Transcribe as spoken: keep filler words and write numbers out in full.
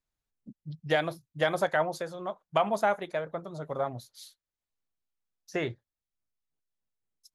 Ya nos, ya nos sacamos eso, ¿no? Vamos a África a ver cuánto nos acordamos. Sí.